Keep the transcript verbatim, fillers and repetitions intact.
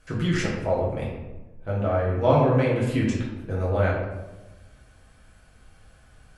Tribulation followed me, and I long remained a fugitive in the land.